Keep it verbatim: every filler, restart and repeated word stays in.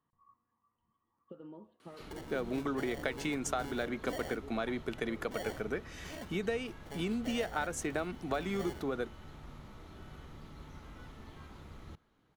உங்களுடைய கட்சியின் சார்பில் அறிவிக்கப்பட்டிருக்கும் அறிவிப்பில் தெரிவிக்கப்பட்டிருக்கிறது. இதை இந்திய அரசிடம் வலியுறுத்துவதற்கு